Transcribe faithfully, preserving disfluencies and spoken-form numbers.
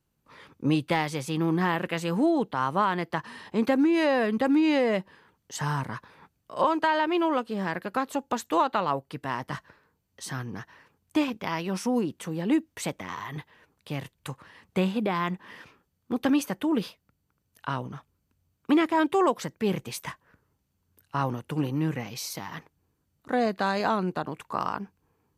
Mitä se sinun härkäsi huutaa vaan, että entä myö, entä myö? Saara, on täällä minullakin härkä, katsoppas tuota laukkipäätä. Sanna, tehdään jo suitsu ja lypsetään. Kerttu, tehdään, mutta mistä tuli? Auno, minä käyn tulukset pirtistä. Auno tuli nyreissään. Reeta ei antanutkaan.